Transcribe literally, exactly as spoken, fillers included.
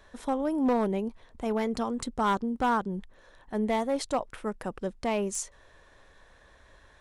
The following morning they went on to Baden-Baden, and there they stopped for a couple of days.